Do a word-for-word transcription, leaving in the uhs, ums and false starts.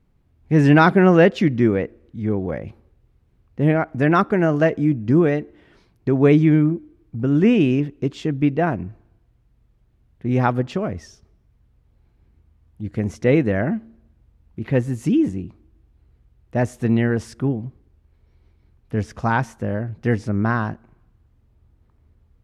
Because they're not going to let you do it your way. They're not, they're not going to let you do it the way you believe it should be done. So you have a choice. You can stay there because it's easy. That's the nearest school. There's class there. There's a mat.